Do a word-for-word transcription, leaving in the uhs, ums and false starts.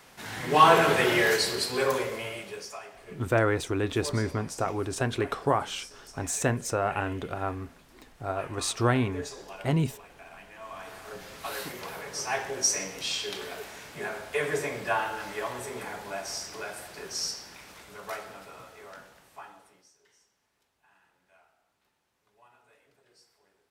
One of the years was literally me just like... Various religious movements that would essentially crush and censor and um, uh, restrain any... Other people have exactly the same issue. You have everything done, and the only thing you have less left is the writing of the, your final thesis. And uh, one of the impetus for the